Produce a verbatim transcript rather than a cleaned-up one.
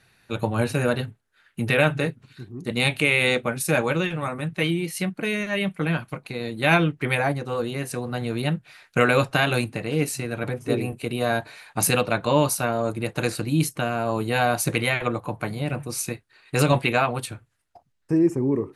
al componerse de varios integrantes, Ujú. tenían que ponerse de acuerdo y normalmente ahí siempre habían problemas, porque ya el primer año todo bien, el segundo año bien, pero luego estaban los intereses, de repente alguien Sí, quería hacer otra cosa, o quería estar de solista, o ya se peleaba con los compañeros, entonces eso complicaba mucho. sí, seguro.